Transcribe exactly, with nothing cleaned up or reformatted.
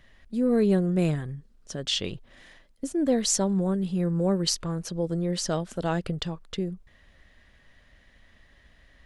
"You are a young man," said she. "Isn't there some one here more responsible than yourself that I can talk to?"